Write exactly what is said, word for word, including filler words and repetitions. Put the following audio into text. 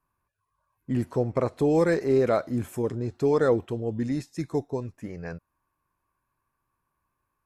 Il compratore era il fornitore automobilistico Continent.